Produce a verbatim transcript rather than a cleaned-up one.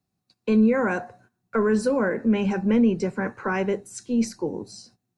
In Europe, a resort may have many different private ski schools.